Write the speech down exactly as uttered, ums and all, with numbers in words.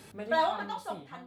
แปลว่ามันต้องส่งทัน